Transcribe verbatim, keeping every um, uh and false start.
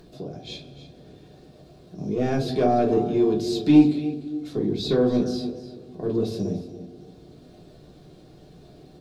flesh. And we ask, God, that you would speak, for your servants are listening.